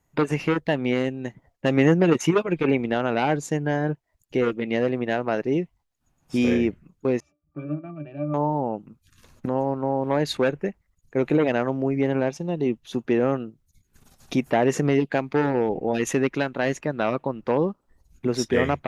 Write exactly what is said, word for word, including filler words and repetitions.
P S G también, también es merecido porque eliminaron al Arsenal, que venía de eliminar al Madrid, y Sí, pues fue de una manera no, no, no, no es suerte. Creo que le ganaron muy bien al Arsenal y supieron quitar ese medio campo o a ese Declan Rice que andaba con todo, lo supieron sí.